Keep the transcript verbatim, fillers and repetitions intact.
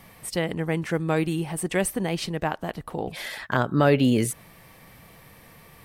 Mister Narendra Modi has addressed the nation about that call. Uh, Modi is